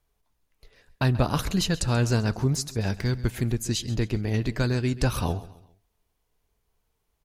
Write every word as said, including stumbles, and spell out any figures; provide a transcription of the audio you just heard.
Ein beachtlicher Teil seiner Kunstwerke befindet sich in der Gemäldegalerie Dachau.